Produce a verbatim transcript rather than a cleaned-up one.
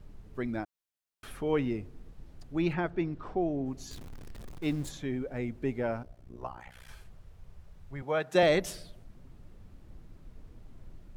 bring that for you. We have been called into a bigger life. We were dead.